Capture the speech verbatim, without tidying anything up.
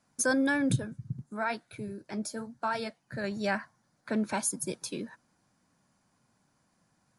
It was unknown to Raikou until Byakuya confesses it to her.